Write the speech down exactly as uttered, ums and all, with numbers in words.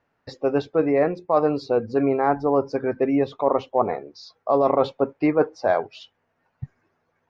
La resta d'expedients poden ser examinats a les secretaries corresponents, a les respectives seus.